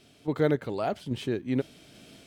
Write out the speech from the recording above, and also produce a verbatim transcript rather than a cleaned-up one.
What kind of collapse and shit, you know?